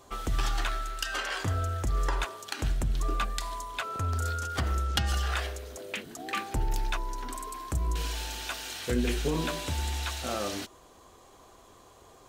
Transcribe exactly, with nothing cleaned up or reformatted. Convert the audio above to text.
ரெண்டு ஸ்பூன்